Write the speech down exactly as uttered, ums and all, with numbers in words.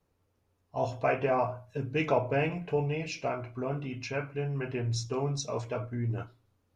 Auch bei der A Bigger Bang Tournee stand Blondie Chaplin mit den Stones auf der Bühne.